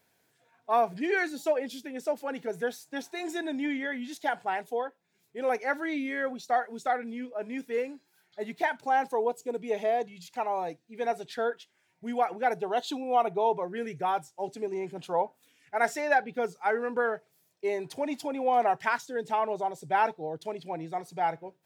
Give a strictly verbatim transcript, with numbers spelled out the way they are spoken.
Uh, New Year's is so interesting. It's so funny because there's there's things in the new year you just can't plan for. You know, like every year we start we start a new a new thing, and you can't plan for what's going to be ahead. You just kind of like, even as a church, we want we got a direction we want to go, but really God's ultimately in control. And I say that because I remember in twenty twenty-one, our pastor in town was on a sabbatical, or twenty twenty, he's on a sabbatical.